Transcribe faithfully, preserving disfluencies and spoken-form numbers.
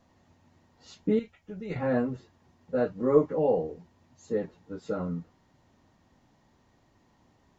"Speak to the hand that wrote all," said the sun.